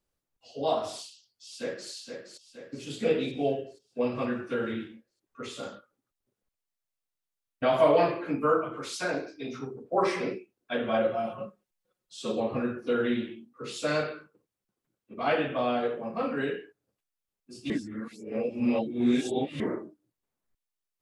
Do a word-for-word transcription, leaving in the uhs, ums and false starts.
plus six six six, which is going to equal one hundred thirty percent. Now, if I want to convert a percent into a proportion, I divide it by one hundred. So one hundred thirty percent divided by one hundred is easier.